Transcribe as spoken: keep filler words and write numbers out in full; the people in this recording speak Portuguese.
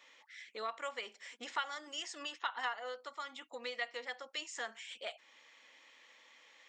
Eu aproveito. E falando nisso, me fa ah, eu tô falando de comida que eu já tô pensando, eh